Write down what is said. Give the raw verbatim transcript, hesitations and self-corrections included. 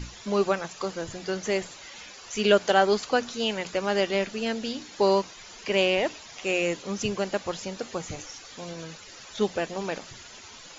muy buenas cosas. Entonces, si lo traduzco aquí en el tema del Airbnb, puedo creer que un cincuenta por ciento pues es un súper número.